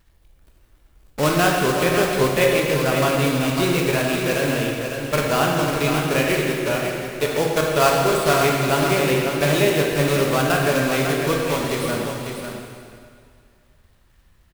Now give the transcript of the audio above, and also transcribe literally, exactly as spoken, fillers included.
ਉਹਨਾਂ ਛੋਟੇ ਤੋਂ ਛੋਟੇ ਇੰਤਜ਼ਾਮਾਂ ਦੀ ਨਿੱਜੀ ਨਿਗਰਾਨੀ ਕਰਨ ਲਈ ਪ੍ਰਧਾਨ ਮੰਤਰੀ ਨੂੰ ਕ੍ਰੈਡਿਟ ਦਿੱਤਾ ਤੇ ਉਹ ਕਰਤਾਰਪੁਰ ਸਾਹਿਬ ਲਾਂਘੇ ਲਈ ਪਹਿਲੇ ਜੱਥੇ ਨੂੰ ਰਵਾਨਾ ਕਰਨ ਲਈ ਖੁਦ ਪਹੁੰਚੇ ਸਨ।